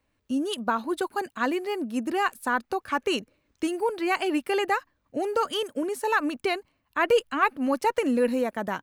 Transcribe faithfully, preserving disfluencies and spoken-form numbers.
ᱤᱧᱤᱡ ᱵᱟᱹᱦᱩ ᱡᱚᱠᱷᱚᱱ ᱟᱹᱞᱤᱧᱨᱮᱱ ᱜᱤᱫᱽᱨᱟᱹᱼᱟᱜ ᱥᱟᱨᱛᱷᱚ ᱠᱷᱟᱹᱛᱤᱨ ᱛᱤᱸᱜᱩᱱ ᱨᱮᱭᱟᱜ ᱮ ᱨᱤᱠᱟᱹ ᱞᱮᱫᱟ ᱩᱱᱫᱚ ᱤᱧ ᱩᱱᱤ ᱥᱟᱞᱟᱜ ᱢᱤᱫᱴᱟᱝ ᱟᱹᱰᱤ ᱟᱸᱴ ᱢᱚᱪᱟᱛᱮᱧ ᱞᱟᱹᱲᱦᱟᱹᱭ ᱟᱠᱟᱫᱟ ᱾